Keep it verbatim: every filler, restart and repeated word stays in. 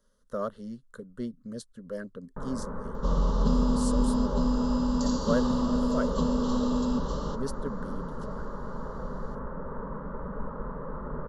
thought he could beat Mister Bantam easily. He was so small, and invited him to fight. Mister B declined.